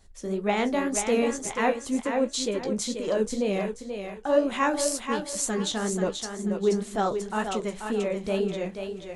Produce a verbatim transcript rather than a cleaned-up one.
So they ran downstairs and out through the woodshed into the open air. Oh, how sweet the sunshine looked and the wind felt after their fear and danger.